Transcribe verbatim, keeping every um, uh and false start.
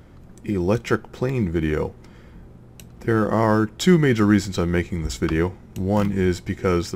electric plane video. There are two major reasons I'm making this video. One is because